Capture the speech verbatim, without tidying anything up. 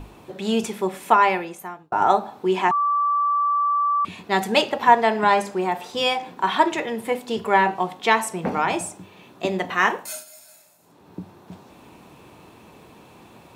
the beautiful fiery sambal, we have. Now to make the pandan rice, we have here one hundred fifty grams of jasmine rice in the pan.